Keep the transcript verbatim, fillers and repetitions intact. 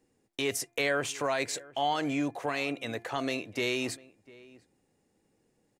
its airstrikes on Ukraine in the coming days.